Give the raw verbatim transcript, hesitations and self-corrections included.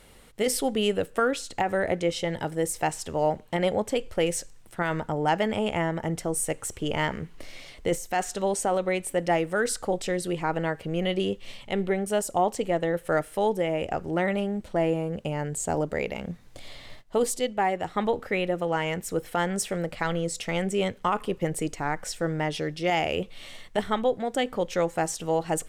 This will be the first ever edition of this festival, and it will take place from eleven a.m. until six p.m. This festival celebrates the diverse cultures we have in our community and brings us all together for a full day of learning, playing, and celebrating. Hosted by the Humboldt Creative Alliance with funds from the county's transient occupancy tax from Measure J, the Humboldt Multicultural Festival has